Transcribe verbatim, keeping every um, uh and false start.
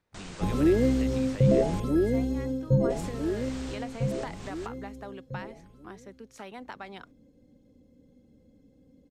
Bagaimana strategi saingan? Saingan tu masa, ialah saya start dah empat belas tahun lepas. Masa tu saingan tak banyak.